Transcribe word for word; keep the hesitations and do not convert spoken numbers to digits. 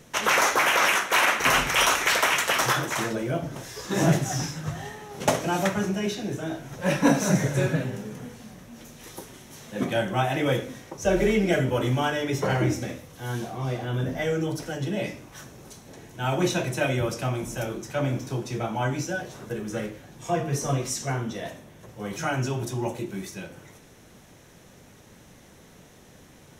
See you later. Right. Can I have a presentation? Is that? There we go. Right, anyway. So good evening everybody. My name is Harry Smith and I am an aeronautical engineer. Now I wish I could tell you I was coming, so, to, coming to talk to you about my research, that it was a hypersonic scramjet or a transorbital rocket booster.